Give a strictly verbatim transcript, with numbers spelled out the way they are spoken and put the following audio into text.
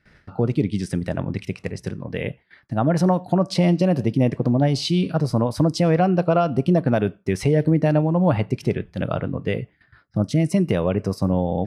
こうできる技術みたいなのもできてきたりしてるので、なんかあまりそのこのチェーンじゃないとできないってこともないし、あとそのそのチェーンを選んだからできなくなるっていう制約みたいなものも減ってきてるっていうのがあるので、そのチェーン選定は割とその